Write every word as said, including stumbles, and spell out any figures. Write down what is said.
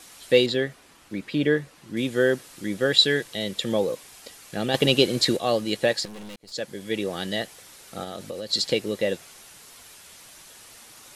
phaser, repeater, reverb, reverser, and tremolo. Now I'm not going to get into all of the effects. I'm going to make a separate video on that, uh, but let's just take a look at it.